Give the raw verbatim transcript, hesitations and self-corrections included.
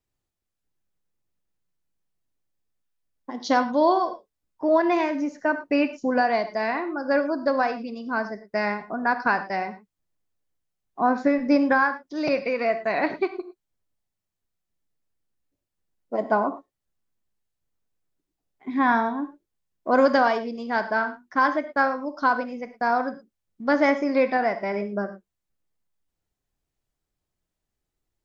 अच्छा, वो कौन है जिसका पेट फूला रहता है मगर वो दवाई भी नहीं खा सकता है और ना खाता है, और फिर दिन रात लेटे रहता है? बताओ। हाँ, और वो दवाई भी नहीं खाता, खा सकता वो खा भी नहीं सकता, और बस ऐसे ही लेटा रहता है दिन भर।